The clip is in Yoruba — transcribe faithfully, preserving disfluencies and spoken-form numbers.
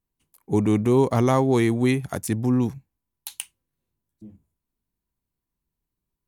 òdòdó aláwọ̀ ewé àti búlúù